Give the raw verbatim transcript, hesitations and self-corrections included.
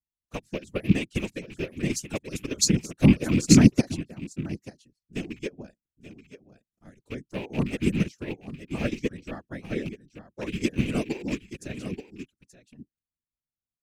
Is what make anything is that racing up as whatever seems to come down with some night catches, down with some night catches. Then we get wet. Then we get wet. All right, a quick throw, or maybe a nice throw, or maybe oh, you get a drop right here. You get a drop right here. You know, you get technical leak protection.